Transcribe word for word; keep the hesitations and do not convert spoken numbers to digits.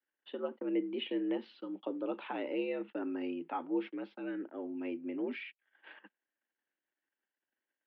عشان الوقت ما نديش للناس مخدرات حقيقية فما يتعبوش مثلا او ما يدمنوش.